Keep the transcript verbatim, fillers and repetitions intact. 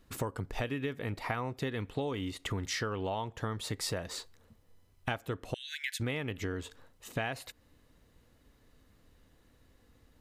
for competitive and talented employees to ensure long-term success. After polling its managers, Fast